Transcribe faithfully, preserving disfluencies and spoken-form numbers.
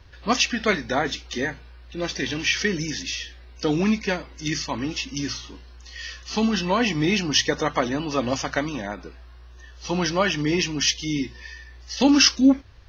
Nossa espiritualidade quer que nós estejamos felizes. Então, única e somente isso. Somos nós mesmos que atrapalhamos a nossa caminhada. Somos nós mesmos que somos culpados